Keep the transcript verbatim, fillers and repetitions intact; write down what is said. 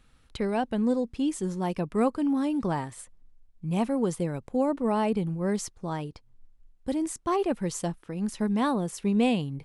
tear up in little pieces like a broken wine-glass. Never was there a poor bride in worse plight. But in spite of her sufferings, her malice remained.